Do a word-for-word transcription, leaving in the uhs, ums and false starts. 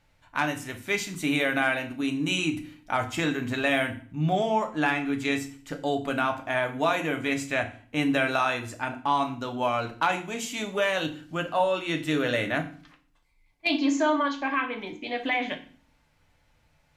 And it's a deficiency here in Ireland. We need our children to learn more languages to open up a wider vista in their lives and on the world. I wish you well with all you do, Elena. Thank you so much for having me. It's been a pleasure.